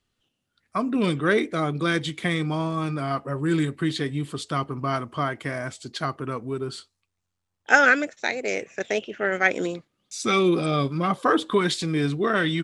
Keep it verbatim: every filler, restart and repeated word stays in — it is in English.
I'm doing great. I'm glad you came on. Uh, I really appreciate you for stopping by the podcast to chop it up with us. Oh, I'm excited. So thank you for inviting me. So uh, my first question is, where are you